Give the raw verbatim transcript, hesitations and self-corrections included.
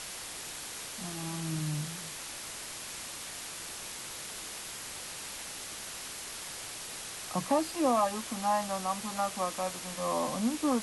うーん。お菓子は良くないのなんとなくわかるけど、お肉